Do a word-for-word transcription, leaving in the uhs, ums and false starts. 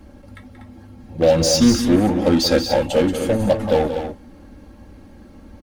黃師傅去石塘咀豐物道